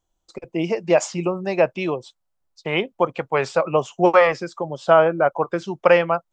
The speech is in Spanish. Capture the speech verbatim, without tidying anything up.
que te dije, de asilos negativos, ¿sí? Porque pues los jueces, como sabes, la Corte Suprema